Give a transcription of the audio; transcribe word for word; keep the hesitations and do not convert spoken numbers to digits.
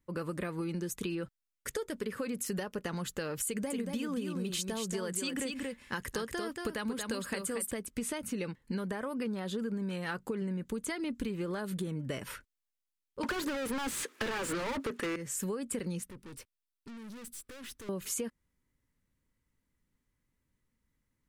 в игровую индустрию. Кто-то приходит сюда, потому что всегда, всегда любил, любил и мечтал, мечтал делать, делать игры, игры а кто-то, а кто-то потому, потому что, что хотел хот... стать писателем, но дорога неожиданными окольными путями привела в геймдев. У каждого из нас разный опыт и свой тернистый путь. Но есть то, что всех